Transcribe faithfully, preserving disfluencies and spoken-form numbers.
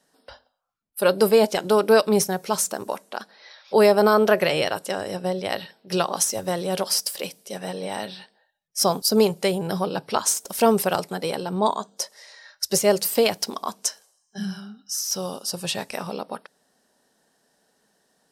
För att då vet jag, då, då är åtminstone plasten borta. Och även andra grejer, att jag, jag väljer glas, jag väljer rostfritt, jag väljer sånt som inte innehåller plast. Och framförallt när det gäller mat, speciellt fet mat, mm. så, så försöker jag hålla bort.